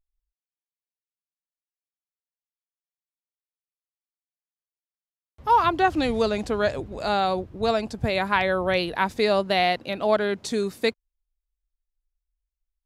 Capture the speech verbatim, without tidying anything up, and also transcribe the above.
Oh, I'm definitely willing to re uh, willing to pay a higher rate. I feel that in order to fix